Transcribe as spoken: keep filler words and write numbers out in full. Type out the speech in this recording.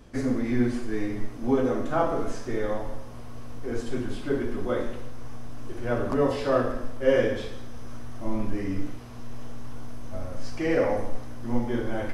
The reason we use the wood on top of the scale is to distribute the weight. If you have a real sharp edge on the uh, scale, you won't get an accurate